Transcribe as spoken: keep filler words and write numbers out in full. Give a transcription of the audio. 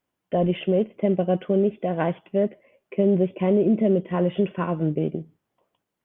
Da die Schmelztemperatur nicht erreicht wird, können sich keine intermetallischen Phasen bilden.